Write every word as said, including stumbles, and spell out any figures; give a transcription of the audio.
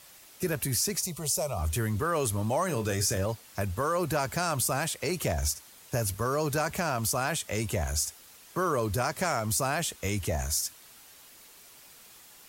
Get up to sixty percent off during Burrow's Memorial Day sale at burrow.com slash ACAST. That's burrow.com slash ACAST. burrow.com slash ACAST.